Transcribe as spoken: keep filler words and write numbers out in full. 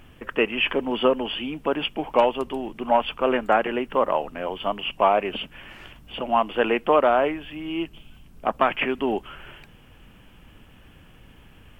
característica nos anos ímpares por causa do, do nosso calendário eleitoral, né? Os anos pares são anos eleitorais e a partir do